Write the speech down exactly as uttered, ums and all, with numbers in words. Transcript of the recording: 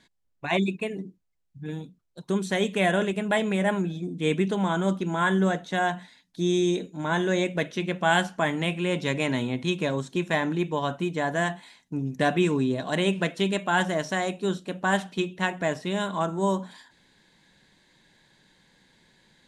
भाई लेकिन हम्म, तुम सही कह रहे हो, लेकिन भाई मेरा ये भी तो मानो कि मान लो अच्छा, कि मान लो एक बच्चे के पास पढ़ने के लिए जगह नहीं है, ठीक है, उसकी फैमिली बहुत ही ज्यादा दबी हुई है, और एक बच्चे के पास ऐसा है कि उसके पास ठीक ठाक पैसे हैं और वो